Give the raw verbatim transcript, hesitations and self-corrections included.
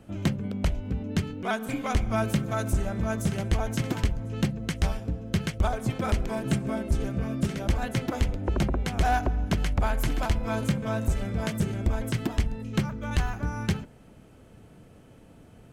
Party, party, party, party, party, party, party, party, party, party, party, party, party, party, party, party.